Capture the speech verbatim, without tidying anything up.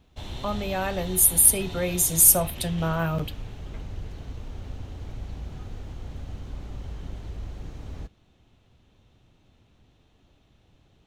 On the islands, the sea breeze is soft and mild.